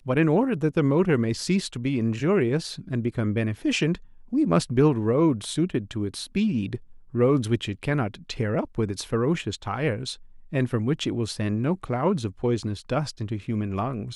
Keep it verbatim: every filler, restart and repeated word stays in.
But in order that the motor may cease to be injurious and become beneficent, we must build roads suited to its speed, roads which it cannot tear up with its ferocious tires, and from which it will send no clouds of poisonous dust into human lungs.